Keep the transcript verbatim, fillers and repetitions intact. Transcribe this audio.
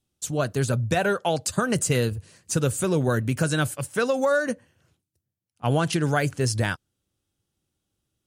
what? There's a better alternative to the filler word, because in a, a filler word, I want you to write this down.